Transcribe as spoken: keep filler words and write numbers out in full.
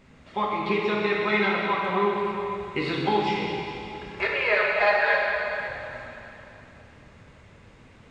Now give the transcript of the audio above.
Fucking kids up there playing on the fucking roof. This is bullshit.